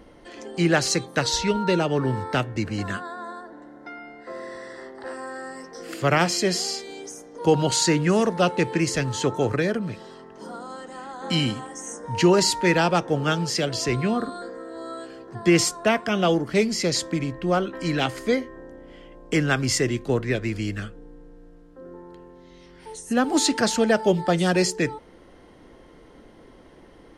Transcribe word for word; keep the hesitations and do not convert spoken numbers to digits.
y la aceptación de la voluntad divina. Frases como Señor, date prisa en socorrerme y yo esperaba con ansia al Señor destacan la urgencia espiritual y la fe en la misericordia divina. La música suele acompañar este